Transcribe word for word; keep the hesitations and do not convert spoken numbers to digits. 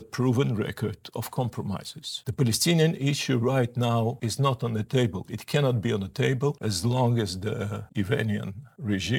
proven record of compromises. The Palestinian issue right now is not on the table. It cannot be on the table as long as the Iranian regime